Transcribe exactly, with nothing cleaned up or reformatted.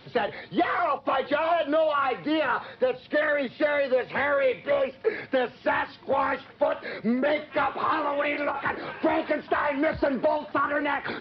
Said, yeah, I'll fight you. I had no idea that Scary Sherry, this hairy beast, this Sasquatch foot, makeup, Halloween-looking, Frankenstein missing bolts on her neck,